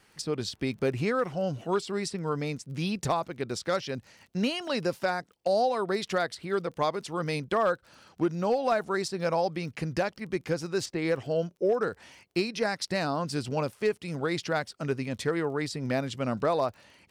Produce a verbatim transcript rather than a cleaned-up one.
so to speak. But here at home, horse racing remains the topic of discussion, namely the fact all our racetracks here in the province remain dark, with no live racing at all being conducted because of the stay-at-home order. Ajax Downs is one of fifteen racetracks under the Ontario Racing Management umbrella.